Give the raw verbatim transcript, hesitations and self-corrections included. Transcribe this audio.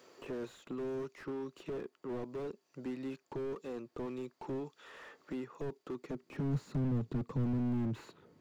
Yes, Loh Choo Kiat Robert, Billy Koh and Tony Khoo. We hope to capture some of the common names.